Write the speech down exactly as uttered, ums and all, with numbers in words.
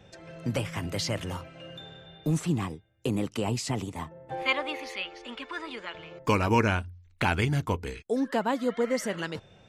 dejan de serlo. Un final en el que hay salida. cero dieciséis, ¿en qué puedo ayudarle? Colabora Cadena COPE. Un caballo puede ser la mejor.